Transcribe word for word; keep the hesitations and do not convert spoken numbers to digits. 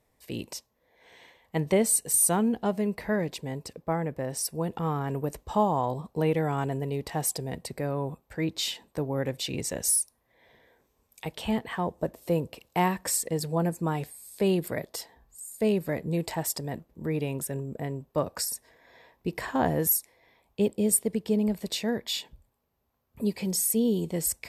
feet. And this son of encouragement, Barnabas, went on with Paul later on in the New Testament to go preach the word of Jesus. I can't help but think Acts is one of my favorite, favorite New Testament readings and, and books because it is the beginning of the church. You can see this